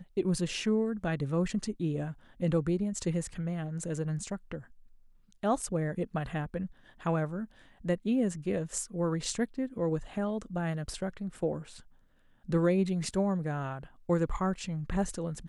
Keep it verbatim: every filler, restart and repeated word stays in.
It was assured by devotion to Ea and obedience to his commands as an instructor. Elsewhere it might happen, however, that Ea's gifts were restricted or withheld by an obstructing force. The raging storm god, or the parching pestilence